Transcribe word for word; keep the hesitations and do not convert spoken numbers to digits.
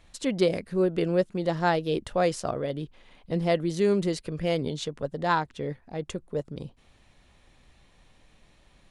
Mister Dick, who had been with me to Highgate twice already, and had resumed his companionship with the doctor, I took with me.